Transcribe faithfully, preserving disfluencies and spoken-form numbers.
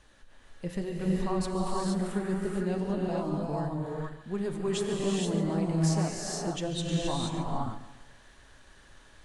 If it had been possible for him to forget the benevolent Valancourt, would have wished that Emily might accept the just Dupin.